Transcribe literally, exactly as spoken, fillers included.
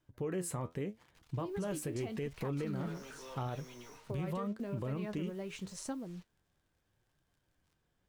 ᱯᱚᱲᱮ ᱥᱟᱶᱛᱮ ᱵᱟᱯᱞᱟ ᱥᱟᱹᱜᱟᱹᱭ ᱛᱮ ᱛᱚᱞ ᱞᱮᱱᱟ ᱟᱨ ᱵᱷᱤᱵᱷᱟᱝ ᱵᱟᱱᱚᱢᱛᱤ